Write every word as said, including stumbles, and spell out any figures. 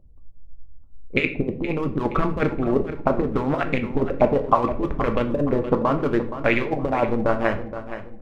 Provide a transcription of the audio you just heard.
ਇਹ ਖੇਤੀ ਨੂੰ ਜੋਖਮ ਭਰਪੂਰ ਅਤੇ ਦੋਵਾਂ ਇਨਪੁਟ ਅਤੇ ਆਉਟਪੁੱਟ ਪ੍ਰਬੰਧਨ ਦੇ ਸੰਬੰਧ ਵਿੱਚ ਅਯੋਗ ਬਣਾ ਦਿੰਦਾ ਹੈ।